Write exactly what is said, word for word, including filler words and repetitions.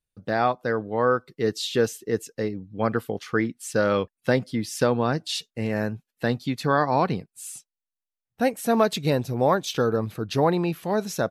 about their work. It's just, it's a wonderful treat. So thank you so much. And thank you to our audience. Thanks so much again to Lawrence Sturdom for joining me for this episode.